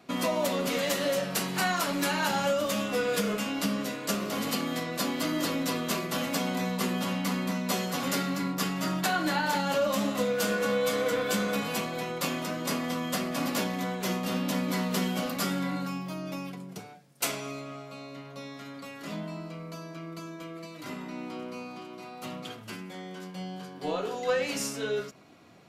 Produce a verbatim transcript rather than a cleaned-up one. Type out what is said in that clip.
What a waste of